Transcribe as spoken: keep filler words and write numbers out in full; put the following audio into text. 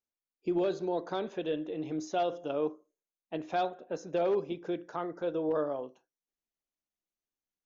He was more confident in himself, though, and felt as though he could conquer the world.